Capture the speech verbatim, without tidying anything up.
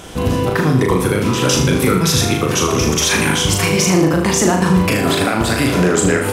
Acaban de concedernos la subvención. Vas a seguir con nosotros muchos años. Estoy deseando contárselo a Tom. ¿Que nos quedamos aquí? There's nerf.